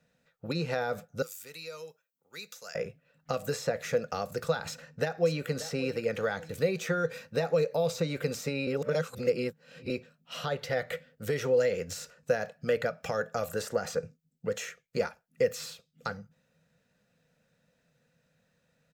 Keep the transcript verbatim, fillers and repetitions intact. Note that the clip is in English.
we have the video replay of the section of the class. That way you can see the interactive nature. That way also you can see the high-tech visual aids that make up part of this lesson, which, yeah, it's, I'm